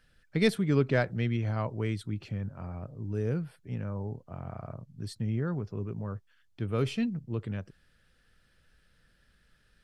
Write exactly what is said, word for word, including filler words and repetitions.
I guess we could look at maybe how ways we can uh, live, you know, uh, this new year with a little bit more devotion, looking at the